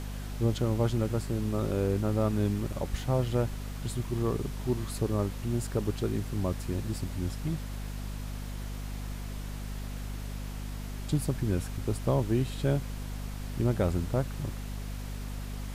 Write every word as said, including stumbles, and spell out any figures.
Zaznaczają ważne dla klasy na, na danym obszarze. Przesuń kursor na dyscyplinęski, aby czytać informacje. Gdzie są dyscyplinęski? Czym są dyscyplinęski? To jest to, wyjście i magazyn, tak?